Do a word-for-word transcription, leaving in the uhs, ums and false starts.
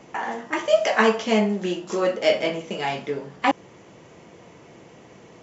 I think I can be good at anything I do.